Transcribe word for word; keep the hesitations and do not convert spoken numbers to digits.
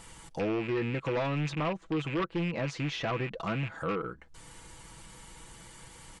Olvia Nikolon's mouth was working as he shouted unheard.